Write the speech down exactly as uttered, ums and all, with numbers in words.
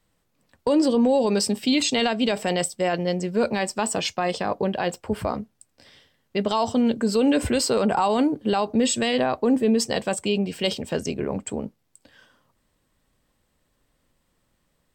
Unsere Moore müssen viel schneller wiedervernässt werden, denn sie wirken als Wasserspeicher und als Puffer. Wir brauchen gesunde Flüsse und Auen, Laubmischwälder und wir müssen etwas gegen die Flächenversiegelung tun.